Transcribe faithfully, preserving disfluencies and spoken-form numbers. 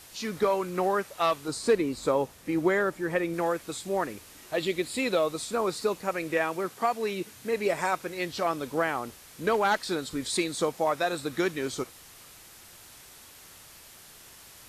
you go north of the city, so beware if you're heading north this morning. As you can see, though, the snow is still coming down. We're probably maybe a half an inch on the ground. No accidents we've seen so far. That is the good news. So